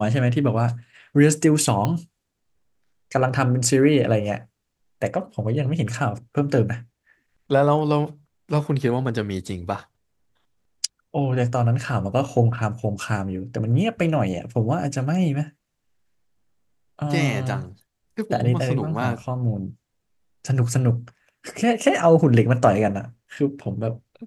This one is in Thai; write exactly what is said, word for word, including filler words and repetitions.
มาใช่ไหมที่บอกว่า Real Steel สองกำลังทำเป็นซีรีส์อะไรเงี้ยแต่ก็ผมก็ยังไม่เห็นข่าวเพิ่มเติมนะแล้วแล้วแล้วแล้วคุณคิดว่ามันจะมีจริงปะโอ้แต่ตอนนั้นข่าวมันก็โคมคามโคมคามอยู่แต่มันเงียบไปหน่อยอ่ะผมว่าอาจจะไม่ไหมเแย่จังออคือผแต่อันนี้มว่ามันสอันนี้ต้องหานุกมากข้อมูลสนุกสนุกแค่แค่เอาหุ่นเหล็กมาต่อยกันอ่ะคือผมแบบ